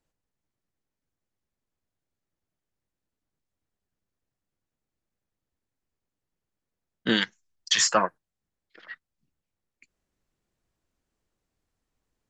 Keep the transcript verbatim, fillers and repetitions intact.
Mm, ci sta.